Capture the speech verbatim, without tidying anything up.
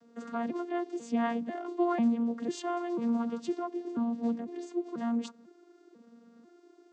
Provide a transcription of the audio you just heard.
Variolete sjaajne boje, njemu krešavanje, mlade čarobne vode, prisvukujemo